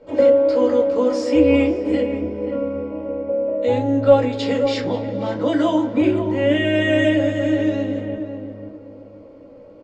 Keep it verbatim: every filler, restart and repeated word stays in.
Letto possiede انگاری چشم منو لو میده